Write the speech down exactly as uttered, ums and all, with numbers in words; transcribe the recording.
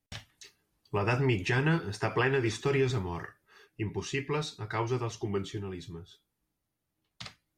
L'Edat Mitjana està plena d'històries amor, impossibles a causa dels convencionalismes.